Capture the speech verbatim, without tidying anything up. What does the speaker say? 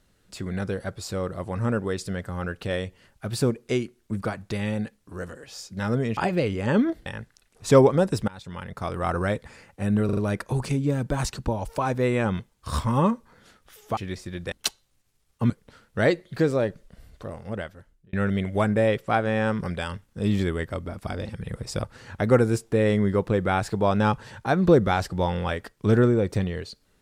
to another episode of one hundred Ways to Make one hundred K. Episode eight, we've got Dan Rivers. Now let me, five a.m.? Dan. So I'm at this mastermind in Colorado, right? And they're like, okay, yeah, basketball, five a.m. Huh? Introduced you to Dan. Um, right? Because like, bro, whatever. You know what I mean? One day, five a.m., I'm down. I usually wake up at five a.m. anyway. So I go to this thing, we go play basketball. Now, I haven't played basketball in like, literally like ten years.